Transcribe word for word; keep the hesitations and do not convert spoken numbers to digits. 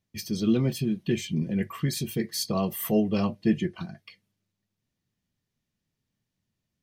released as a limited edition in a Crucifix-style fold-out digipack.